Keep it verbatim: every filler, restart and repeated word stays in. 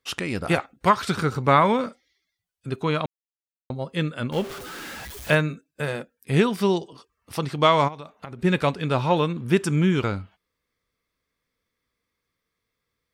Ske je daar? Ja, prachtige gebouwen. Daar kon je allemaal in en op. En uh, heel veel van die gebouwen hadden aan de binnenkant in de hallen witte muren.